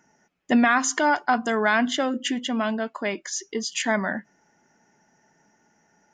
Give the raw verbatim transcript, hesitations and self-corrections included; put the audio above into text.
The mascot of the Rancho Cucamonga Quakes is Tremor.